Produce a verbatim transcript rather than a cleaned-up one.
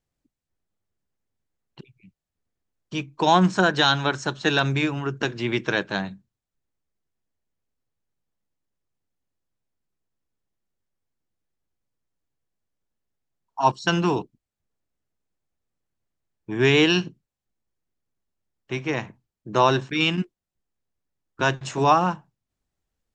कि कौन सा जानवर सबसे लंबी उम्र तक जीवित रहता है? ऑप्शन दो। वेल, ठीक है, डॉल्फिन, कछुआ